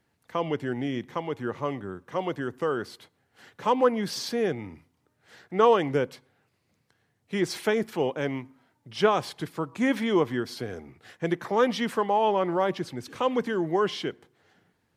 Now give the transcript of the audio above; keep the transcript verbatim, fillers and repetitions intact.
Come with your need. Come with your hunger. Come with your thirst. Come when you sin, knowing that He is faithful and just to forgive you of your sin and to cleanse you from all unrighteousness. Come with your worship.